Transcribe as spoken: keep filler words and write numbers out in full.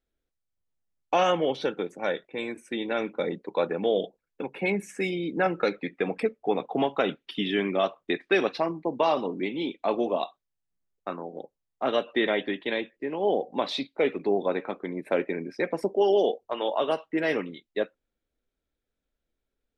ああ、もうおっしゃるとりです。はい。懸垂何回とかでも、でも懸垂何回って言っても結構な細かい基準があって、例えばちゃんとバーの上に顎が、あの、上がっていないといけないっていうのを、まあ、しっかりと動画で確認されてるんです。やっぱそこを、あの、上がっていないのにやっ